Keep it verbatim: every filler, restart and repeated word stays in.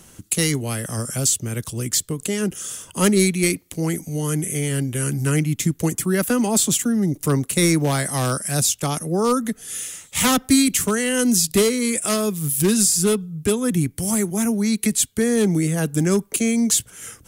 K Y R S Medical Lake Spokane on eighty-eight point one and uh, ninety-two point three F M. Also streaming from K Y R S dot org. Happy Trans Day of Visibility. Boy, what a week it's been. We had the No Kings